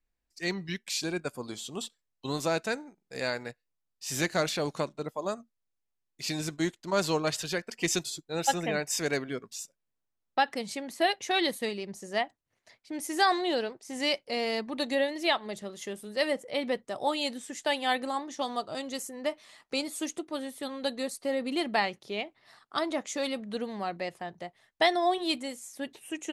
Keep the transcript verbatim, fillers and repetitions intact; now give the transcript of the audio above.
en büyük kişilere hedef alıyorsunuz. Bunun zaten yani size karşı avukatları falan işinizi büyük ihtimal zorlaştıracaktır. Kesin tutuklanırsınız Bakın. garantisi verebiliyorum size. Bakın şimdi sö- şöyle söyleyeyim size. Şimdi sizi anlıyorum. Sizi e, burada görevinizi yapmaya çalışıyorsunuz. Evet, elbette on yedi suçtan yargılanmış olmak öncesinde beni suçlu pozisyonunda gösterebilir belki. Ancak şöyle bir durum var beyefendi. Ben o on yedi su- suçu